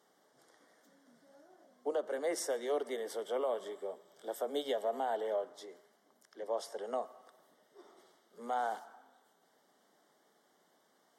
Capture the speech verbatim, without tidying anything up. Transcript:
Una premessa di ordine sociologico: la famiglia va male oggi, le vostre no, ma